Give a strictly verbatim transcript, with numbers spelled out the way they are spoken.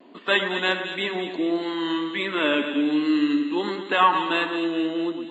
فينبئكم بما كنتم تعملون